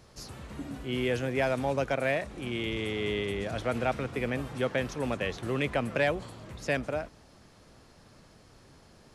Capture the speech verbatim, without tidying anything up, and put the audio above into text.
i és una diada molt de carrer i es vendrà pràcticament, jo penso, el mateix. L'únic que en preu, sempre,